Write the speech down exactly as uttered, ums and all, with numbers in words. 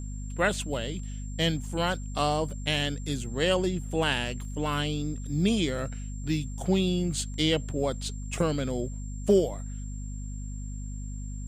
expressway in front of an Israeli flag flying near the Queens Airport's Terminal four.